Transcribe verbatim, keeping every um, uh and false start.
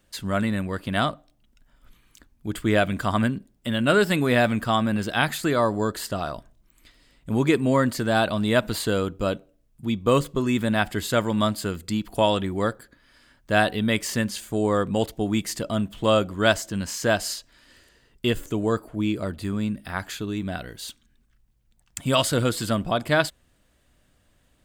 It's running and working out, which we have in common. And another thing we have in common is actually our work style. And we'll get more into that on the episode, but we both believe in, after several months of deep quality work, that it makes sense for multiple weeks to unplug, rest, and assess if the work we are doing actually matters. He also hosts his own podcast.